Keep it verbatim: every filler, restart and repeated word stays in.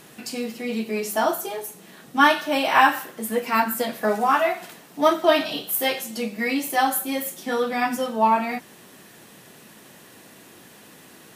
two three degrees Celsius. My K F is the constant for water, one point eight six degrees Celsius, kilograms of water.